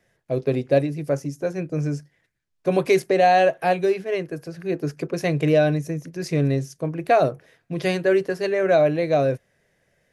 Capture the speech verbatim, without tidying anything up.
autoritarios y fascistas. Entonces, como que esperar algo diferente a estos sujetos que pues se han criado en esta institución es complicado. Mucha gente ahorita celebraba el legado de